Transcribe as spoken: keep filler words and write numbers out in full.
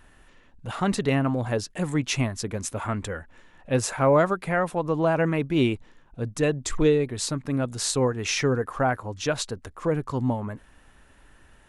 The hunted animal has every chance against the hunter, as however careful the latter may be, a dead twig or something of the sort is sure to crackle just at the critical moment.